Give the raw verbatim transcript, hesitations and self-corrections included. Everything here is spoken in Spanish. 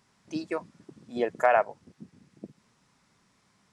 Tillo y el Cárabo.